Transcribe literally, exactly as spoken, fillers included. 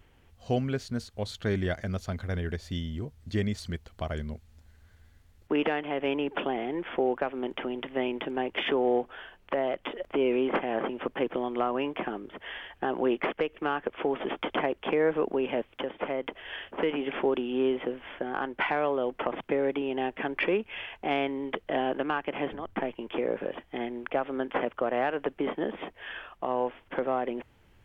Homelessness Australia എന്ന സംഘടനയുടെ CEO Jeni Smith പറയുന്നു. We don't have any plan for government to intervene to make sure that there is housing for people on low incomes. Um, we expect market forces to take care of it. We have just had thirty to forty years of uh, unparalleled prosperity in our country, and uh, the market has not taken care of it. And governments have got out of the business of providing